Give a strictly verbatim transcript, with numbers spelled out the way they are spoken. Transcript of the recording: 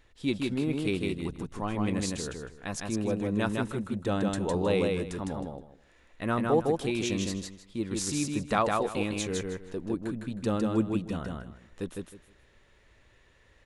He had communicated with the Prime Minister, asking whether nothing could be done to allay the tumult. And on both occasions, he had received the doubtful answer that what could be done would be done, that